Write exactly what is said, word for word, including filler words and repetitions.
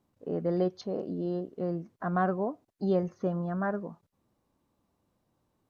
eh, de leche y el amargo y el semi amargo.